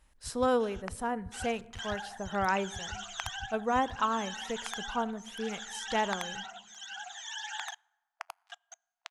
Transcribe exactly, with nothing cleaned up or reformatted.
Slowly the sun sank towards the horizon, a red eye fixed upon the phoenix steadily.